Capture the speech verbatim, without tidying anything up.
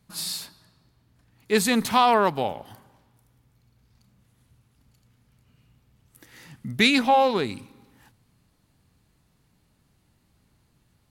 is intolerable. Be holy.